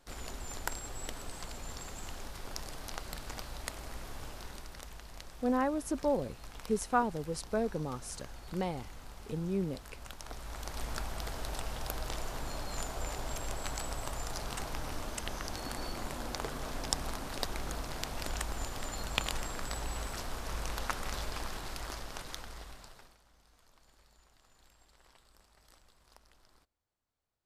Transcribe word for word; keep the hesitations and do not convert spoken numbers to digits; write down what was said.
When I was a boy, his father was burgomaster, mayor, in Munich.